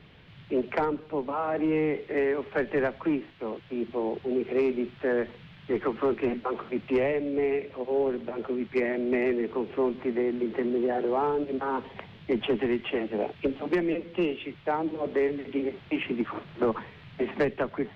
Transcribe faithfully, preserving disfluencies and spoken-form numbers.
in campo varie eh, offerte d'acquisto, tipo Unicredit nei confronti del Banco B P M o il Banco B P M nei confronti dell'intermediario Anima, eccetera eccetera. Indubbiamente ci stanno delle direttrici di fondo rispetto a questo